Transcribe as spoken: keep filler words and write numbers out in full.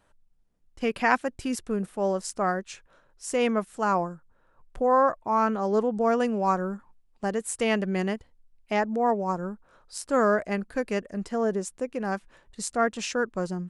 Take half a teaspoonful of starch, same of flour. Pour on a little boiling water, let it stand a minute, add more water, stir and cook it until it is thick enough to start to shirt bosom.